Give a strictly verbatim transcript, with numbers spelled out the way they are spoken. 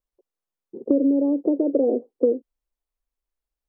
Tornerò a casa presto.